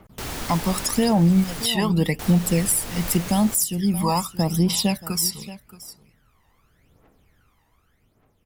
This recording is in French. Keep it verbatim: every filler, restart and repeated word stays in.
Un portrait en miniature de la comtesse a été peinte sur ivoire par Richard Cosway.